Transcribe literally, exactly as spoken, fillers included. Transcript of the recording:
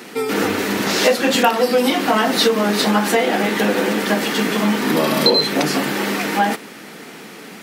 Est-ce que tu vas revenir quand même sur, sur Marseille avec euh, ta future tournée? Bah, ouais, je pense. Hein. Ouais.